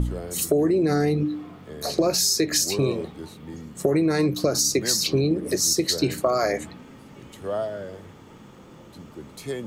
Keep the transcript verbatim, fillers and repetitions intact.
forty-nine plus sixteen. forty-nine plus sixteen is sixty-five. Try to continue.